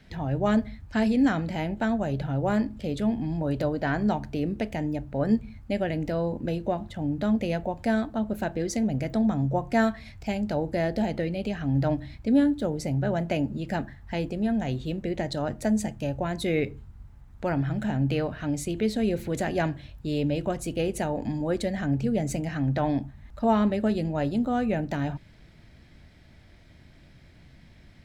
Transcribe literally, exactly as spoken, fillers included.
台灣派遣艦艇包圍台灣，其中五枚導彈落點逼近日本，呢個令到美國從當地嘅國家，包括發表聲明嘅東盟國家，聽到嘅都係對呢啲行動點樣造成不穩定，以及係點樣危險表達咗真實嘅關注。布林肯強調行事必須要負責任，而美國自己就唔會進行挑釁性嘅行動。佢話美國認為應該讓大